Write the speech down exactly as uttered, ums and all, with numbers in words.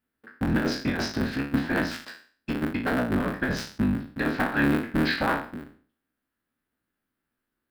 Das erste Filmfest im Nordwesten der Vereinigten Staaten.